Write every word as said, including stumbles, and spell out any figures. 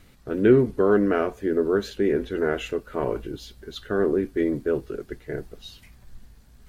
A new Bournemouth University International Colleges is currently being built at the campus.